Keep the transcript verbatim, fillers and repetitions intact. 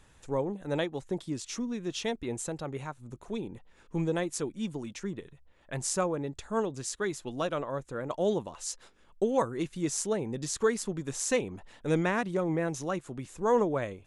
throne, and the knight will think he is truly the champion sent on behalf of the queen, whom the knight so evilly treated, and so an eternal disgrace will light on Arthur and all of us. Or, if he is slain, the disgrace will be the same, and the mad young man's life will be thrown away.